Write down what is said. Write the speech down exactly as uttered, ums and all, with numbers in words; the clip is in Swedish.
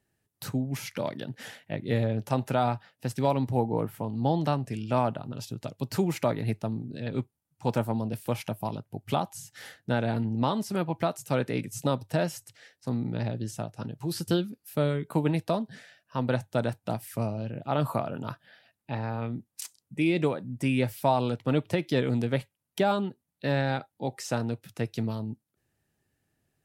torsdagen. Eh, Tantra-festivalen pågår från måndagen till lördag när det slutar. På torsdagen hittar, eh, upp, påträffar man det första fallet på plats. När en man som är på plats tar ett eget snabbtest som eh, visar att han är positiv för covid nitton. Han berättar detta för arrangörerna. Eh, det är då det fallet man upptäcker under veckan eh, och sen upptäcker man